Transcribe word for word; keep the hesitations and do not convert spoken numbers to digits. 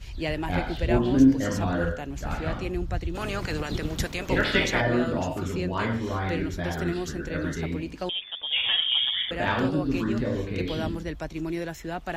Y además recuperamos pues esa puerta. Nuestra ciudad tiene un patrimonio que durante mucho tiempo no se ha cuidado lo suficiente, pero nosotros tenemos entre nuestra política todo aquello que podamos del patrimonio de la ciudad para